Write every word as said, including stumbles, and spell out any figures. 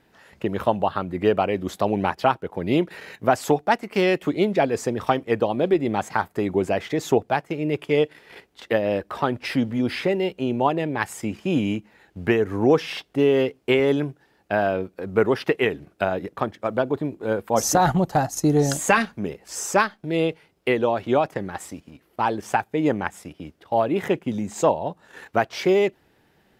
که میخوام با همدیگه برای دوستامون مطرح بکنیم و صحبتی که تو این جلسه میخوایم ادامه بدیم از هفته گذشته صحبت اینه که کانتریبیوشن ایمان مسیحی به رشد علم به رشد علم بعد گفتیم فارسی سهم و تاثیر سهم سهم الهیات مسیحی، فلسفه مسیحی، تاریخ کلیسا و چه